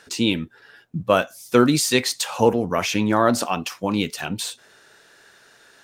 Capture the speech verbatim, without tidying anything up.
team, but thirty-six total rushing yards on twenty attempts.